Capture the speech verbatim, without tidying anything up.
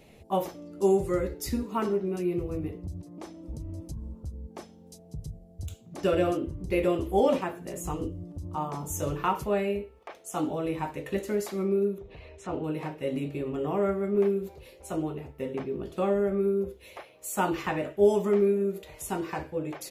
of over two hundred million women. They don't, they don't all have this. Some are sewn halfway, some only have their clitoris removed, some only have their labia minora removed, some only have their labia majora removed, some have it all removed, some have only two